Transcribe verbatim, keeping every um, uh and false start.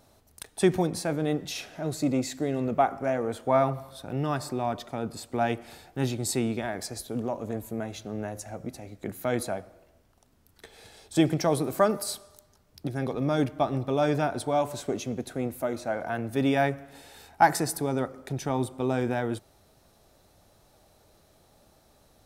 two point seven inch L C D screen on the back there as well, so a nice large colour display, and as you can see you get access to a lot of information on there to help you take a good photo. Zoom controls at the front. You've then got the mode button below that as well for switching between photo and video. Access to other controls below there as well.